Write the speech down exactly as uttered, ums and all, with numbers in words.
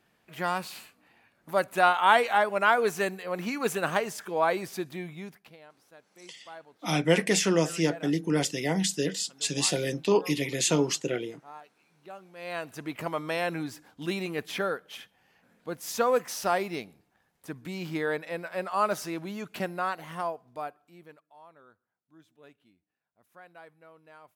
Josh. But uh, I, I, when I was in, when he was in high school, I used to do youth camps at Faith Bible Church. Al ver que solo hacía películas de gángsters, se desalentó y regresó a Australia. Young man to become a man who's leading a church, but so exciting to be here. And and and honestly, we you cannot help but even honor Bruce Blakey, a friend I've known now